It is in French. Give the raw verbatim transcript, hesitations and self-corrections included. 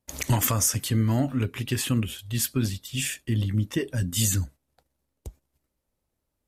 Enfin, cinquièmement, l'application de ce dispositif est limitée à dix ans.